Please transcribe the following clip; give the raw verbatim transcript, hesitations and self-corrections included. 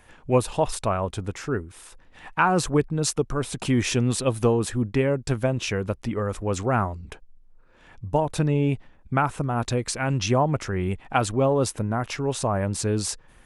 was hostile to the truth, as witness the persecutions of those who dared to venture that the earth was round. Botany, mathematics, and geometry, as well as the natural sciences,